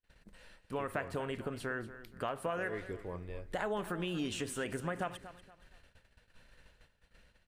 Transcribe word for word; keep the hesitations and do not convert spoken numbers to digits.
The one where Fat Tony becomes her godfather. Very good one, yeah. That one for me is just like, because my top